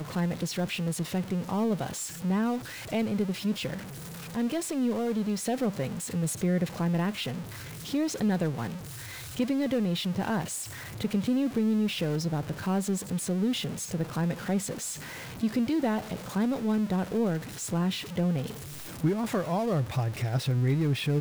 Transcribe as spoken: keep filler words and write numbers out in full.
Climate disruption is affecting all of us, now and into the future. I'm guessing you already do several things in the spirit of climate action. Here's another one. Giving a donation to us to continue bringing you shows about the causes and solutions to the climate crisis. You can do that at climate one dot org slash donate. We offer all our podcasts and radio shows